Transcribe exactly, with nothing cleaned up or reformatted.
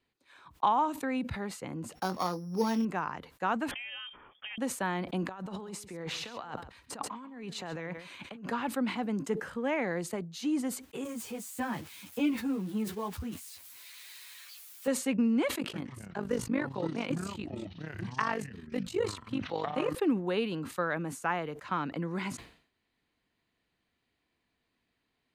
All three persons of our one God, God the the Son, and God the Holy Spirit show up to honor each other, and God from heaven declares that Jesus is his Son, in whom he is well pleased. The significance of this miracle, man, it's huge. As the Jewish people, they've been waiting for a Messiah to come and rescue